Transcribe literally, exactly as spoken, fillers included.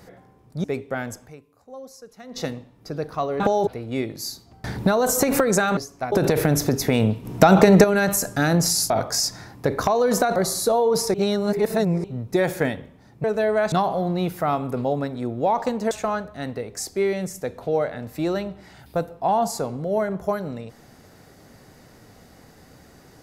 Big brands pay close attention to the color they use. Now let's take for example the difference between Dunkin' Donuts and Starbucks. The colors that are so significantly different. Not only from the moment you walk into a restaurant and the experience, the core and feeling, but also more importantly,